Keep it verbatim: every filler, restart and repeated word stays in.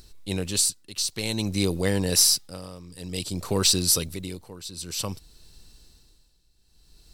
you know, just expanding the awareness um, and making courses like video courses or something